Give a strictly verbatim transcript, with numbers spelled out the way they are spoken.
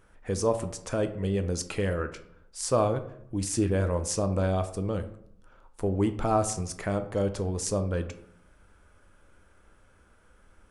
has offered to take me in his carriage, so we set out on Sunday afternoon, for we parsons can't go till the Sunday